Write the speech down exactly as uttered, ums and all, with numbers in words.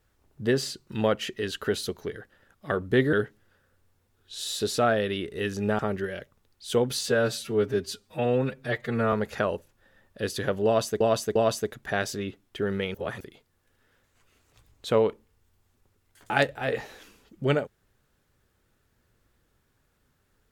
This much is crystal clear. Our bigger society is not chondriac, so obsessed with its own economic health as to have lost the lost the lost the capacity to remain healthy. So, I I when I,